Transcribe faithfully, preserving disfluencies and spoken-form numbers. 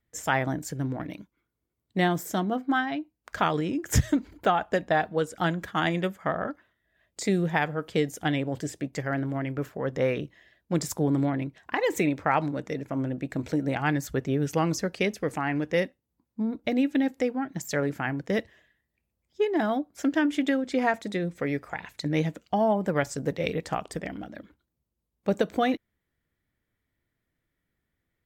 silence in the morning. Now, some of my colleagues thought that that was unkind of her to have her kids unable to speak to her in the morning before they went to school in the morning. I didn't see any problem with it, if I'm going to be completely honest with you, as long as her kids were fine with it. And even if they weren't necessarily fine with it, you know, sometimes you do what you have to do for your craft, and they have all the rest of the day to talk to their mother. But the point